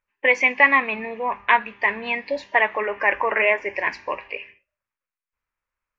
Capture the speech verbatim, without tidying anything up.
Presentan a menudo aditamentos para colocar correas de transporte.